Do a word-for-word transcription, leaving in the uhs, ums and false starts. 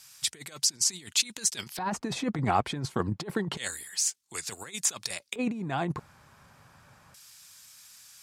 Pick ups and see your cheapest and fastest shipping options from different carriers with rates up to eighty-nine percent.